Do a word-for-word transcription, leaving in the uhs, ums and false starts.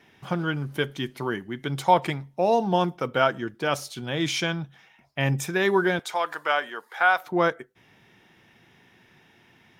one hundred fifty-three. We've been talking all month about your destination, and today we're going to talk about your pathway.